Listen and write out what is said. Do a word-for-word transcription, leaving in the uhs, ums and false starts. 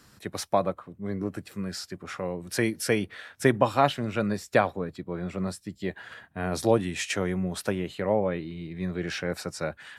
типу, спадок, він летить вниз. Типу, що цей, цей, цей багаж він вже не стягує, типу, він вже настільки е, злодій, що йому стає хірово, і він вирішує все це